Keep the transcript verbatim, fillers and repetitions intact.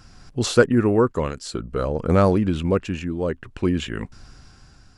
"We'll set you to work on it," said Belle, "and I'll eat as much as you like to please you."